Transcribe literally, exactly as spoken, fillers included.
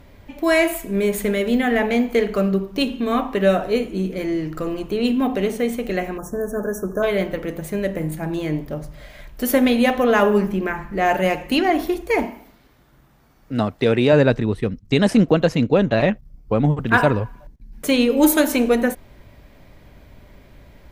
Después me, se me vino a la mente el conductismo, pero y el cognitivismo, pero eso dice que las emociones son resultado de la interpretación de pensamientos. Entonces me iría por la última. ¿La reactiva dijiste? No, teoría de la atribución. Tiene cincuenta cincuenta, ¿eh? Podemos utilizarlo. Ah, sí, uso el cincuenta cincuenta.